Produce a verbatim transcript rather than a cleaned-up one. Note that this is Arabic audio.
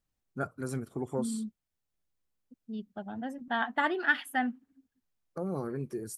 لا، لازم يدخلوا خاص. مم. أكيد طبعا لازم تع- تعليم أحسن. اه يا بنتي،